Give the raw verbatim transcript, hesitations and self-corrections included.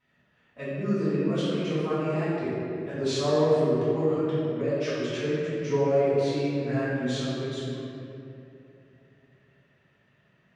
and knew that it must be Giovanni acting, and the sorrow for the poor hunted wretch was turning to joy at seeing the man do something so